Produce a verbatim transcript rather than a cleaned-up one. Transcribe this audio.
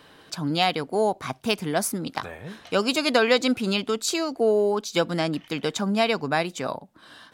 정리하려고 밭에 들렀습니다. 네. 여기저기 널려진 비닐도 치우고 지저분한 잎들도 정리하려고 말이죠.